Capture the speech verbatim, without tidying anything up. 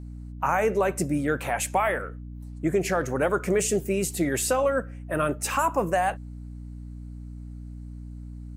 I'd like to be your cash buyer. You can charge whatever commission fees to your seller, and on top of that,